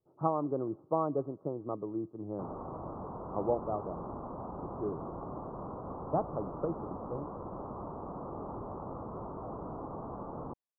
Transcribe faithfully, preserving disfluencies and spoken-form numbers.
How I'm going to respond doesn't change my belief in him. I won't bow down. Security. That's how you pray for these things.